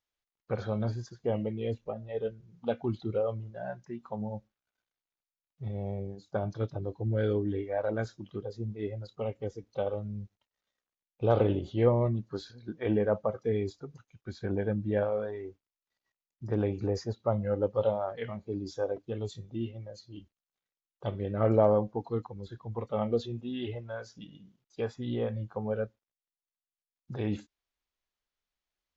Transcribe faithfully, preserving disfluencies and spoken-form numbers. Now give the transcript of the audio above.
personas estas que han venido a España eran la cultura dominante y cómo eh, estaban tratando como de doblegar a las culturas indígenas para que aceptaran la religión y pues él, él era parte de esto porque pues él era enviado de, de la iglesia española para evangelizar aquí a los indígenas y también hablaba un poco de cómo se comportaban los indígenas y qué hacían y cómo era de